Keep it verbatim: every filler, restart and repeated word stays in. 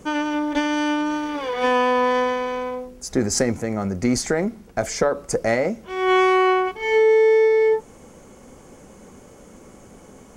Let's do the same thing on the D string, F sharp to A.